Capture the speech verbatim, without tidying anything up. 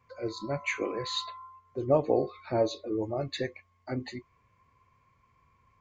As naturalist, the novel has a romantic, anti-